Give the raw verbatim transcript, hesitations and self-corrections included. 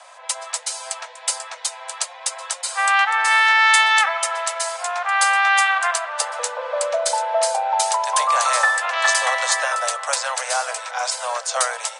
The thing I have is to understand that your present reality has no authority